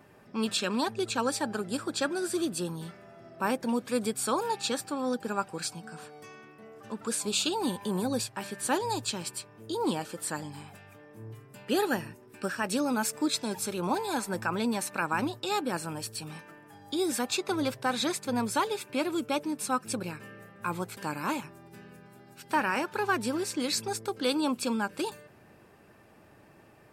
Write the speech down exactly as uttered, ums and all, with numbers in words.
ничем не отличалась от других учебных заведений, поэтому традиционно чествовала первокурсников. У посвящения имелась официальная часть и неофициальная. Первая походила на скучную церемонию ознакомления с правами и обязанностями. Их зачитывали в торжественном зале в первую пятницу октября. А вот вторая... Вторая проводилась лишь с наступлением темноты